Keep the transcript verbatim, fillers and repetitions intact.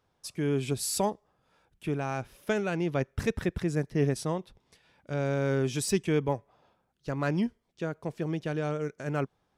parce que je sens que la fin de l'année va être très, très, très intéressante. Euh, je sais que, bon, il y a Manu qui a confirmé qu'il y a un album.